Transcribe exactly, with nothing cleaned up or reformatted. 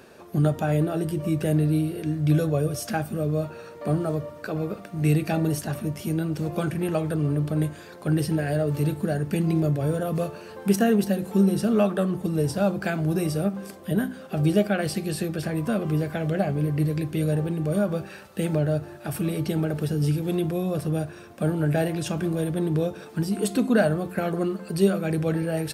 हुन पाएन अलिकति त्यहाँनेरि ढिलो भयो स्टाफहरु अब भनौं न अब अब धेरै काम गर्ने स्टाफहरु थिएनन् अथवा कन्टिन्यू लकडाउन हुनु पर्ने कन्डिसन आएर अब धेरै कुराहरु पेन्डिङमा भयो र अब बिस्तारै बिस्तारै खुल्दैछ लकडाउन खुल्दैछ अब काम हुँदैछ हैन अब भिजा कार्ड आइसकेपछि पछाडी त अब भिजा कार्डबाट हामीले डाइरेक्टली पे गरे पनि भयो अब त्यहीबाट आफूले एटीएम बाट पैसा झिके पनि भयो अथवा भनौं न डाइरेक्टली शपिङ गरे पनि भयो भनेपछि यस्तो कुराहरुमा क्राउड वन अझै अगाडि बढिरहेको छ